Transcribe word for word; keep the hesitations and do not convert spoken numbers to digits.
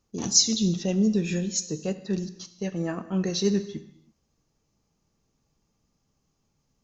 Issu d'une famille de juristes catholiques terriens engagés depuis.